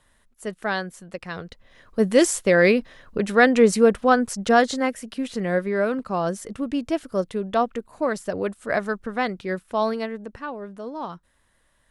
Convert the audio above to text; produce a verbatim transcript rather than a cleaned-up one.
said Franz, said the Count. With this theory, which renders you at once judge and executioner of your own cause, it would be difficult to adopt a course that would forever prevent your falling under the power of the law.